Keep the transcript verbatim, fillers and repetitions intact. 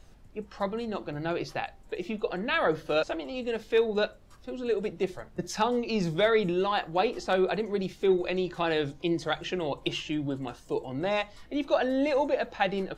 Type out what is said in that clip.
you're probably not going to notice that. But if you've got a narrow foot, something that you're going to feel that feels a little bit different. The tongue is very lightweight, so I didn't really feel any kind of interaction or issue with my foot on there. And you've got a little bit of padding